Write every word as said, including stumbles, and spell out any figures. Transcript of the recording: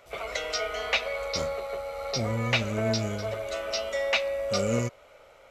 Uh. Uh. Uh.